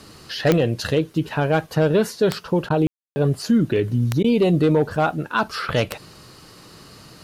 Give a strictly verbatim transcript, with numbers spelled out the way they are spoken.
Schengen trägt die charakteristisch totalitären Züge, die jeden Demokraten abschrecken.